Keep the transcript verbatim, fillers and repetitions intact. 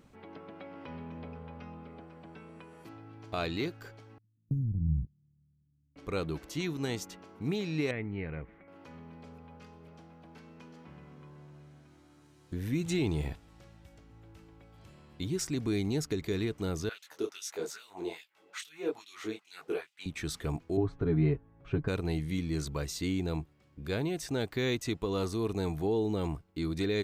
Олег. Продуктивность миллионеров. Введение. Если бы несколько лет назад кто-то сказал мне, что я буду жить на тропическом острове, в шикарной вилле с бассейном, гонять на кайте по лазурным волнам и уделять